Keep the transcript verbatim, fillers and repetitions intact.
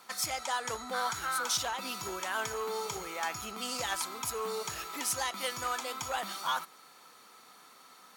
Check out no more, so shawty go down low. Yeah, give me a soon too. Cause like an on the ground.